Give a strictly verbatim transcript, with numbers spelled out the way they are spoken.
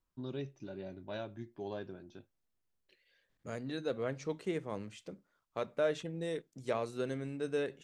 onları ettiler yani. Bayağı büyük bir olaydı bence. Bence de ben çok keyif almıştım. Hatta şimdi yaz döneminde de